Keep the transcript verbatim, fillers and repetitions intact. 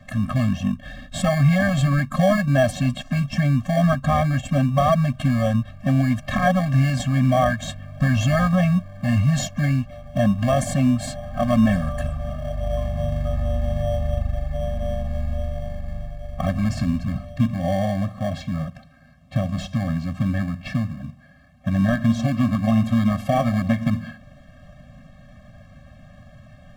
conclusion. So here is a recorded message featuring former Congressman Bob McEwen, and we've titled his remarks, Preserving the History and Blessings of America. I've listened to people all across Europe tell the stories of when they were children, and American soldiers were going through and their father would make them